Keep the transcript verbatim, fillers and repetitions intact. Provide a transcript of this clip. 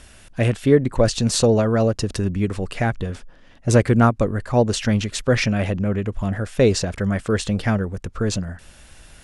I had feared to question Sola relative to the beautiful captive, as I could not but recall the strange expression I had noted upon her face after my first encounter with the prisoner.